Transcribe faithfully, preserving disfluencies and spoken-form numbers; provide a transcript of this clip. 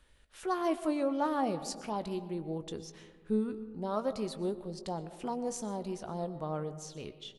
"Fly for your lives!" cried Henry Waters, who, now that his work was done, flung aside his iron bar and sledge.